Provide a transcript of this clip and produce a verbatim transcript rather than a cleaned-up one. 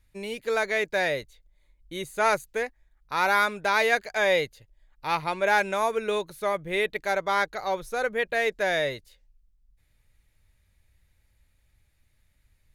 नीक लगैत अछि, ई सस्त, आरामदायक अछि आ हमरा नव लोकसँ भेँट करबाक अवसर भेटैत अछि।